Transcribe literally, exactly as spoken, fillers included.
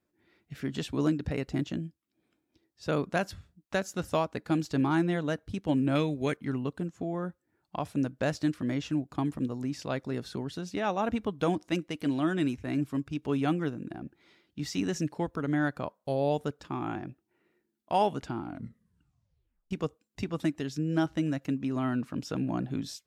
if you're just willing to pay attention. So that's that's the thought that comes to mind there. Let people know what you're looking for. Often the best information will come from the least likely of sources. Yeah, a lot of people don't think they can learn anything from people younger than them. You see this in corporate America all the time. All the time. People people think there's nothing that can be learned from someone who's